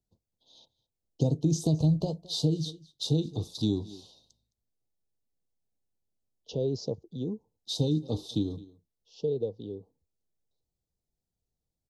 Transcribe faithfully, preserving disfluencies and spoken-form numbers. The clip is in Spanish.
¿Qué artista canta Shade, Shade of You? Chase of You. Shade of You. Shade of You.